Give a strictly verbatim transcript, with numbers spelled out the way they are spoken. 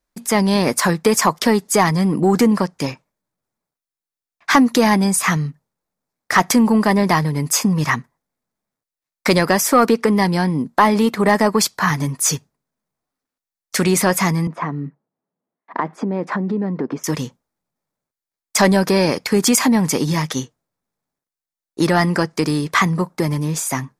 책장에 절대 적혀 있지 않은 모든 것들. 함께하는 삶, 같은 공간을 나누는 친밀함. 그녀가 수업이 끝나면 빨리 돌아가고 싶어하는 집. 둘이서 자는 잠, 아침에 전기면도기 소리. 저녁에 돼지 삼형제 이야기. 이러한 것들이 반복되는 일상.